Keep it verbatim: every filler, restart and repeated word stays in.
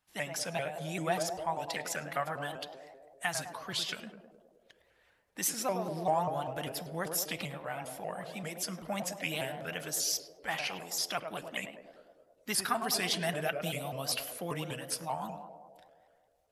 thinks about U S politics and government as a Christian. This is a long one, but it's worth sticking around for. He made some points at the end that have especially stuck with me. This conversation ended up being almost forty minutes long.